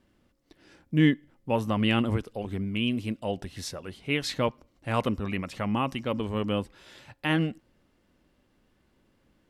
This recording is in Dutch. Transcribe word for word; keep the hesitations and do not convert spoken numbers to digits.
Nu was Damiaan over het algemeen geen al te gezellig heerschap. Hij had een probleem met grammatica bijvoorbeeld. En